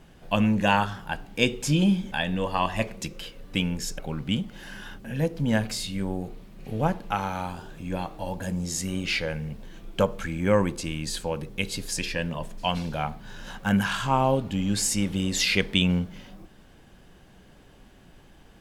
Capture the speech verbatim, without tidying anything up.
Ongar at eighty, I know how hectic things could be. Let me ask you, what are your organization top priorities for the eightieth session of Ongar, and how do you see this shaping?